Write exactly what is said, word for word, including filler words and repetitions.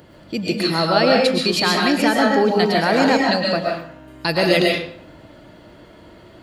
ये दिखावा या छोटी शान में ज्यादा बोझ न चढ़ा देना अपने ऊपर। अगर लड़े